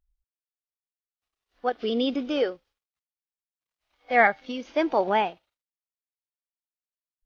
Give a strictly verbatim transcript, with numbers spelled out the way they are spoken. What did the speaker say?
What we need to do. There are few simple ways.